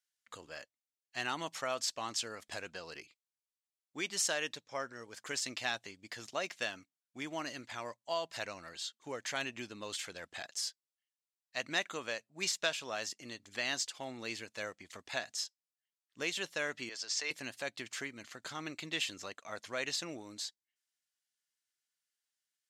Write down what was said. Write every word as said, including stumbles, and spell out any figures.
Covet, and I'm a proud sponsor of Petability. We decided to partner with Chris and Kathy because, like them, we want to empower all pet owners who are trying to do the most for their pets. At MetCovet, we specialize in advanced home laser therapy for pets. Laser therapy is a safe and effective treatment for common conditions like arthritis and wounds,